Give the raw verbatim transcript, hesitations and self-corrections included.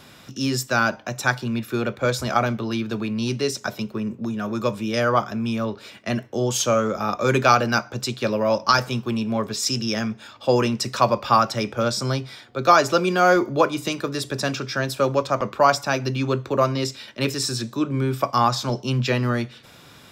is that attacking midfielder. Personally, I don't believe that we need this. I think we, we you know, we've got Vieira, Emile, and also uh, Odegaard in that particular role. I think we need more of a C D M holding to cover Partey personally. But guys, let me know what you think of this potential transfer, what type of price tag that you would put on this, and if this is a good move for Arsenal in January.